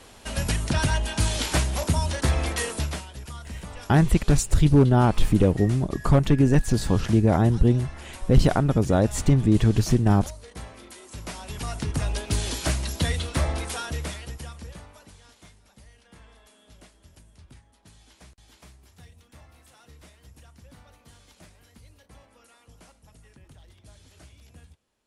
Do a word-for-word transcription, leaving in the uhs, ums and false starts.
Einzig das Tribunat wiederum konnte Gesetzesvorschläge einbringen, welche andererseits dem Veto des Senats